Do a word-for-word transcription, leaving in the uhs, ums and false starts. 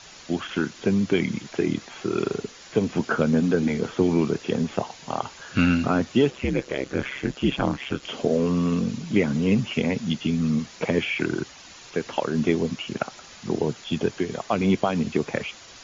不是针对于这一次政府可能的那个收入的减少啊。嗯啊 ，G S T 的改革实际上是从两年前已经开始在讨论这个问题了。如果记得对了，二零一八年就开始